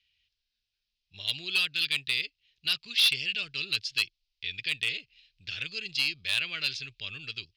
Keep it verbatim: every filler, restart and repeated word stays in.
మామూలు ఆటోల కంటే నాకు షేర్డ్ ఆటోలు నచ్చుతాయి. ఎందుకంటే ధర గురించి బేరమాడాల్సిన పనుండదు.